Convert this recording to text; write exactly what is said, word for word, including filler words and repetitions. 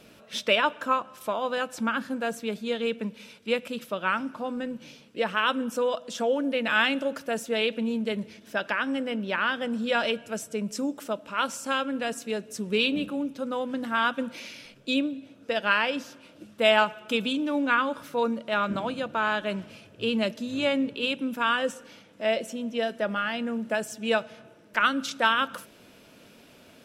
stärker vorwärts machen, dass wir hier eben wirklich vorankommen. Wir haben so schon den Eindruck, dass wir eben in den vergangenen Jahren hier etwas den Zug verpasst haben, dass wir zu wenig unternommen haben im Bereich der Gewinnung auch von erneuerbaren Energien. Ebenfalls äh, sind wir der Meinung, dass wir ganz stark